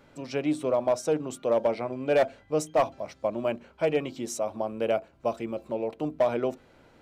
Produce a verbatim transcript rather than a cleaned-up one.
Ուժերի զորամասերն ու ստորաբաժանումները վստահ պաշտպանում են հայրենիքի սահմանները, վախի մթնոլորտում պահելով